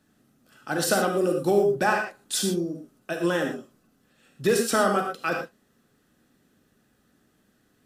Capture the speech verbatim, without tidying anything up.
I decided I'm going to go back to Atlanta. This time I, I